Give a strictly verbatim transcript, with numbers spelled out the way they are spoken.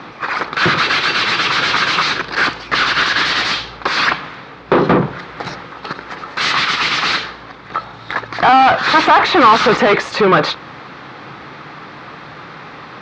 Uh, perfection also takes too much